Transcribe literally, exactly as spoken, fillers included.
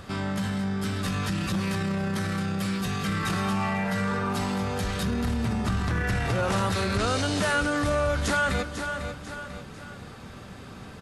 Well, I'm running down the road trying to